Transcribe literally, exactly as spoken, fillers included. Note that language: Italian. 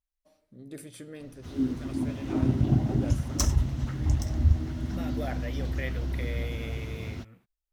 difficilmente ti trasferirai all'estero. Ma guarda, io credo che